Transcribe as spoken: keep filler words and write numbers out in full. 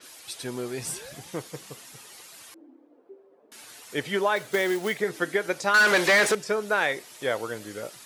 There's two movies. If you like Baby, we can forget the time and dance until night. Yeah, we're going to do that.